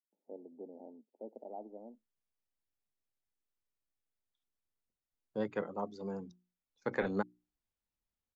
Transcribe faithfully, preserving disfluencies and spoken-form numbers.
خلي الدنيا هم. فاكر ألعاب زمان؟ فاكر ألعاب زمان. فاكر إن